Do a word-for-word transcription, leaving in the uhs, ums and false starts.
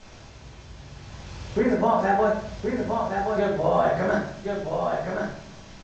Bring the ball, fat boy. Bring the ball, fat boy. Good boy. Come on. Good boy. Come on.